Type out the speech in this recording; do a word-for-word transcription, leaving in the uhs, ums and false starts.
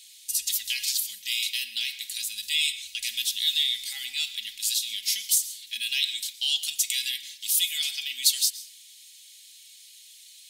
to different actions for day and night, because in the day, like I mentioned earlier, you're powering up and you're positioning your troops, and at night you all come together, you figure out how many resources